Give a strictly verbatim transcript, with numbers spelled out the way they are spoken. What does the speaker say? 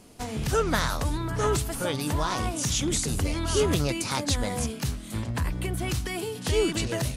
Her mouth, those pearly whites, juicy lips, hearing attachments, huge earrings.